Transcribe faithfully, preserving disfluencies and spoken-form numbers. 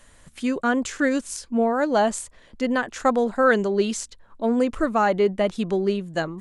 Few untruths, more or less, did not trouble her in the least, only provided that he believed them.